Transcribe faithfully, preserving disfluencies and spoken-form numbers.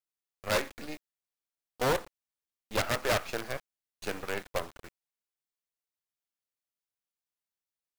Right click और यहाँ पे ऑप्शन है जनरेट बाउंड्री।